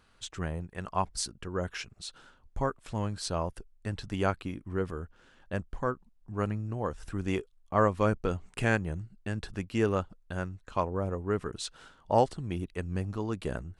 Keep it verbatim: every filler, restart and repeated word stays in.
drain in opposite directions, part flowing south into the Yaqui River and part running north through the Aravaipa Canyon into the Gila and Colorado rivers, all to meet and mingle again